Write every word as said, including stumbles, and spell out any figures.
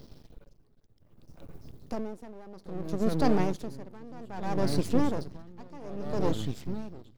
También saludamos con mucho gusto al maestro Servando Alvarado Cisneros, académico de Cisneros.